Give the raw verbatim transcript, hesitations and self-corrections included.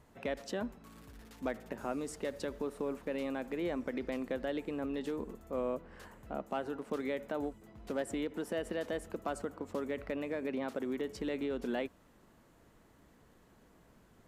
Captcha, but हम इस captcha को सोल्व करें या ना करें हम पर डिपेंड करता है। लेकिन हमने जो पासवर्ड फॉरगेट था वो, तो वैसे ये प्रोसेस रहता है इसके पासवर्ड को फॉरगेट करने का। अगर यहाँ पर वीडियो अच्छी लगी हो तो लाइक